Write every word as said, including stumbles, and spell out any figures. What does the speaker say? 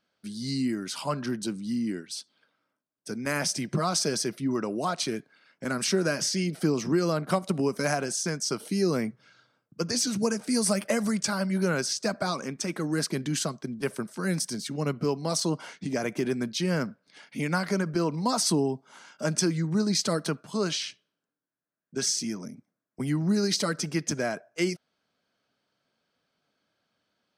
years, hundreds of years. It's a nasty process if you were to watch it. And I'm sure that seed feels real uncomfortable if it had a sense of feeling. But this is what it feels like every time you're going to step out and take a risk and do something different. For instance, you want to build muscle, you got to get in the gym. And you're not going to build muscle until you really start to push the ceiling. When you really start to get to that eighth